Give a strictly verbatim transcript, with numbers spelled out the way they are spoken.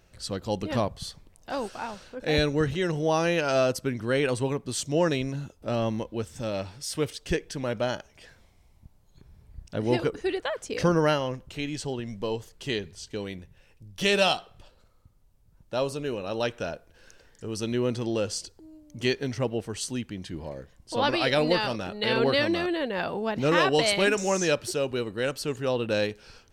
So I called the yeah. cops. Oh, wow. Okay. And we're here in Hawaii. Uh, it's been great. I was woken up this morning um, with a swift kick to my back. I woke who, up. Who did that to you? Turn around. Katie's holding both kids going, get up. That was a new one. I like that. It was a new one to the list. Get in trouble for sleeping too hard. So well, I, mean, I got to no, work on that. No, no, no, no, no, no. What no, happened? No, no, we'll explain it more in the episode. We have a great episode for y'all today.